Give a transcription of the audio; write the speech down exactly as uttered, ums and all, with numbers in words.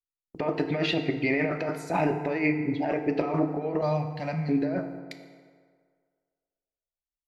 تقعد تتمشى في الجنينه بتاعت الساحل الطيب، مش عارف بتلعبوا كوره كلام من ده.